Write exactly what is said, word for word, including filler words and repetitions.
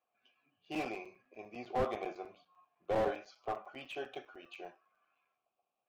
Healing in these organisms varies from creature to creature.